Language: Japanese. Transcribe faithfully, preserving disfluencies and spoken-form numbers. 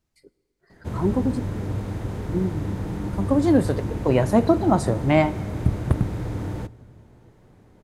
韓国人、うん、韓国人の人って結構野菜取ってますよね。